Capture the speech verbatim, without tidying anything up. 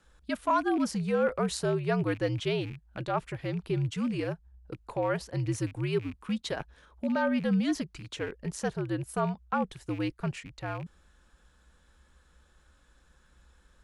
Your father was a year or so younger than Jane, and after him came Julia, a coarse and disagreeable creature who married a music teacher and settled in some out-of-the-way country town.